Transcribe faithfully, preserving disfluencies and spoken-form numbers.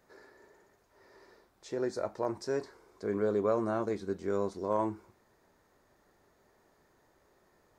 Chilies that I planted, doing really well now. These are the Joe's Long.